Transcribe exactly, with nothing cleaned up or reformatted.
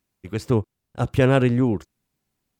di questo appianare gli urti.